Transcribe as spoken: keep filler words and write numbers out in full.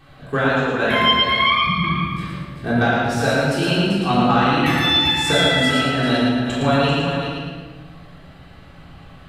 Gradual bend. Then back to seventeen on the high knee, seventeen, and then twenty.